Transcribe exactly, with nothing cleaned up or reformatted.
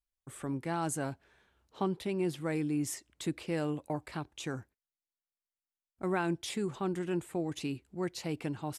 from Gaza, hunting Israelis to kill or capture. Around two hundred forty were taken hostage.